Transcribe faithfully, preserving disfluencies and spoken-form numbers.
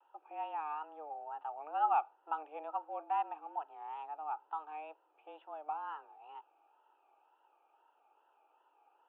พยายามอยู่แต่ผมก็ต้องแบบบางทีนึกก็พูดได้ไม่ทั้งหมดไงก็ต้องแบบต้องให้พี่ช่วยบ้างอย่างเงี้ย